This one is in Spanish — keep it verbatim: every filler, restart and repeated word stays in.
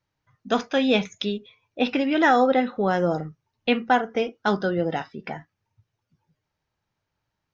Dostoievski escribió la obra "El jugador", en parte autobiográfica.